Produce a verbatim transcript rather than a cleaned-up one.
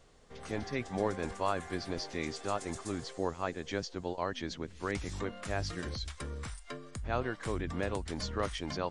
Can take more than five business days. Includes four height adjustable arches with brake equipped casters. Powder coated metal constructions.